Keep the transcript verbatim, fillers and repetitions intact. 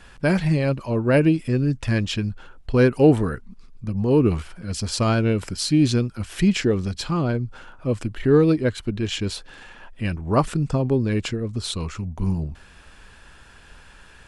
that hand already in intention played over it, the motive as a sign of the season, a feature of the time, of the purely expeditious and rough-and-tumble nature of the social boom.